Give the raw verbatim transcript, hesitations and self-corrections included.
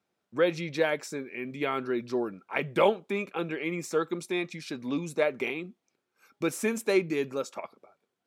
Reggie Jackson and DeAndre Jordan. I don't think under any circumstance you should lose that game. But since they did, let's talk about it.